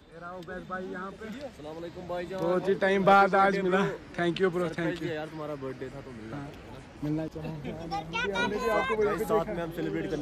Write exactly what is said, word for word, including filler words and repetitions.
भाई यहाँ पे अस्सलाम वालेकुम भाईजान, बहुत ही टाइम बाद आज मिला। Thank you bro, thank you यार, तुम्हारा बर्थडे था तो मिलना मिलना चाहिए आपको, साथ में हम सेलिब्रेट